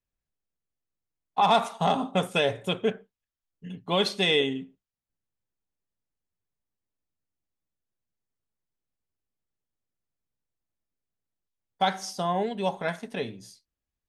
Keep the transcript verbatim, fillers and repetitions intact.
Ah, tá, certo. Gostei. Facção de Warcraft três.